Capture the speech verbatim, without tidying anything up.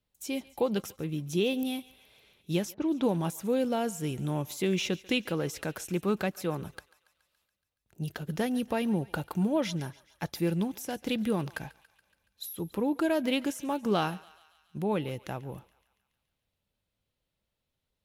кодекс поведения. Я с трудом освоила азы, но все еще тыкалась, как слепой котенок. Никогда не пойму, как можно отвернуться от ребенка. Супруга Родриго смогла, более того.